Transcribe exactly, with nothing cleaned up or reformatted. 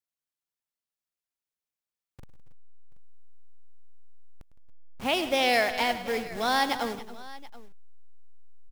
Hey there, everyone. Oh,